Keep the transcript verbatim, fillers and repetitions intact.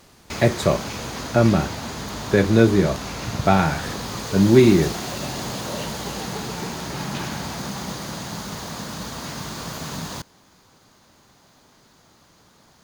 Eto, yma, defnyddio, bach, yn wir.